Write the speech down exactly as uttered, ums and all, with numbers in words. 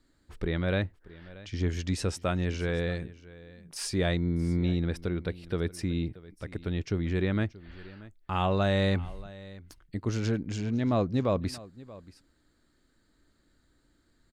v priemere. Čiže vždy sa stane, že si aj my investori do takýchto vecí takéto niečo vyžerieme. Ale akože, že, že nemal, nemal by som